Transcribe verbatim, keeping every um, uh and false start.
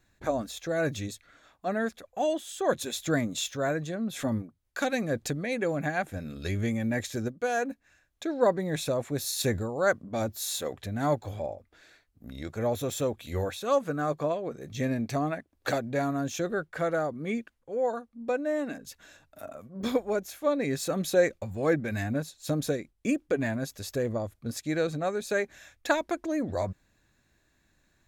Repellent Strategies unearthed all sorts of strange stratagems, from cutting a tomato in half and leaving it next to the bed, to rubbing yourself with cigarette butts soaked in alcohol. You could also soak yourself in alcohol with a gin and tonic, cut down on sugar, cut out meat, or bananas. Uh, but what's funny is some say avoid bananas, some say eat bananas to stave off mosquitoes, and others say topically rub